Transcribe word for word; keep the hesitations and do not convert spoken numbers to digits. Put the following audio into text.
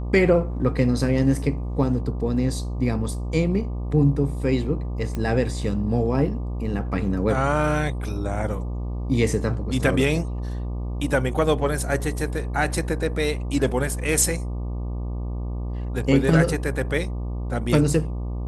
Pero lo que no sabían es que cuando tú pones, digamos, m.facebook es la versión mobile en la página web. Ah, claro. Y ese tampoco. Y también, y también cuando pones H T T P y le pones S después eh, del cuando, H T T P, también. Cuando se,